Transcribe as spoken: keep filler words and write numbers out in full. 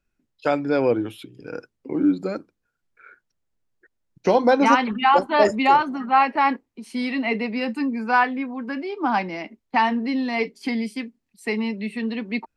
Kendine varıyorsun yine. O yüzden şu an ben de zaten Yani biraz da biraz da zaten şiirin, edebiyatın güzelliği burada değil mi hani? Kendinle çelişip seni düşündürüp bir